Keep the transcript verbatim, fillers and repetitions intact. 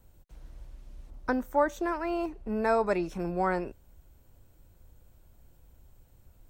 Unfortunately, nobody can warrant